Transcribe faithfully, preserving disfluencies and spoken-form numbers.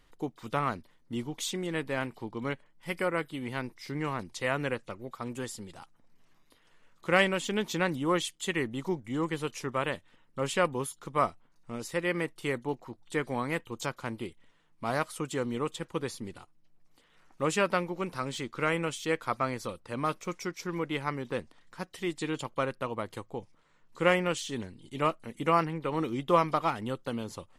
부당한 미국 시민에 대한 구금을 해결하기 위한 중요한 제안을 했다고 강조했습니다. 그라이너 씨는 지난 이월 십칠일 미국 뉴욕에서 출발해 러시아 모스크바 세레메티에보 국제공항에 도착한 뒤 마약 소지 혐의로 체포됐습니다. 러시아 당국은 당시 그라이너 씨의 가방에서 대마 초출 출물이 함유된 카트리지를 적발했다고 밝혔고, 그라이너 씨는 이러, 이러한 행동은 의도한 바가 아니었다면서